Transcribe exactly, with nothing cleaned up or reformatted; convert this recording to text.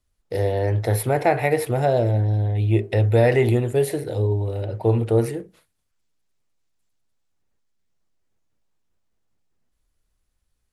آه، انت سمعت عن حاجة اسمها باراليل يونيفرسز او آه، اكوان متوازية؟